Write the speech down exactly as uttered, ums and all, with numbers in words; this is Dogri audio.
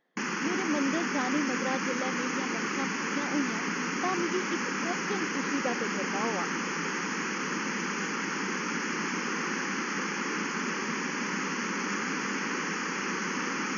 मेरे मंदर जाने मगरा जेल्लै मेरियां मंशां पूरियां होइयां तां मिगी इक परतन खुशी दा तजरबा होआ।